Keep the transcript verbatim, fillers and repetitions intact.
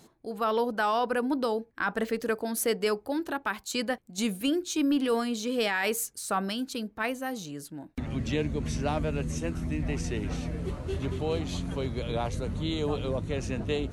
o valor da obra mudou. A prefeitura concedeu contrapartida de vinte milhões de reais somente em paisagismo. O dinheiro que eu precisava era de cento e trinta e seis. Depois foi gasto aqui, eu, eu acrescentei